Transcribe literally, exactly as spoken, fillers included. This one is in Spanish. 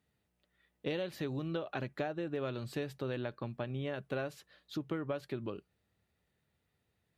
Era el segundo arcade de baloncesto de la compañía tras Super Basketball.